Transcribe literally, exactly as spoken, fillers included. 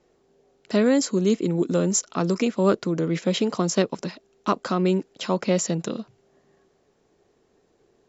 parents who live in Woodlands are looking forward to the refreshing concept of the upcoming childcare centre